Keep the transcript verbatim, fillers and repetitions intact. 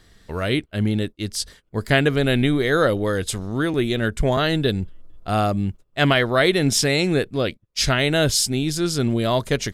right? I mean, it, it's we're kind of in a new era where it's really intertwined. And um, am I right in saying that, like, China sneezes and we all catch a